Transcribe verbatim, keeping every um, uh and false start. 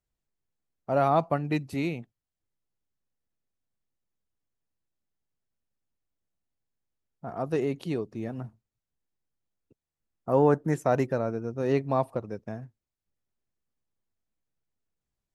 अरे हाँ पंडित जी। हाँ तो एक ही होती है ना। अब वो इतनी सारी करा देते तो एक माफ कर देते हैं।